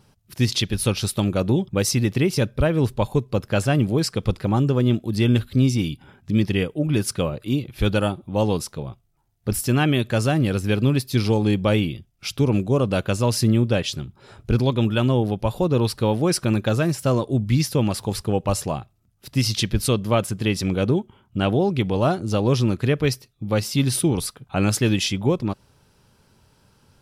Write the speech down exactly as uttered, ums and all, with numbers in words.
В тысяча пятьсот шестом году Василий третий отправил в поход под Казань войско под командованием удельных князей Дмитрия Углицкого и Федора Володского. Под стенами Казани развернулись тяжелые бои. Штурм города оказался неудачным. Предлогом для нового похода русского войска на Казань стало убийство московского посла. В тысяча пятьсот двадцать третьем году на Волге была заложена крепость Василь-Сурск, а на следующий год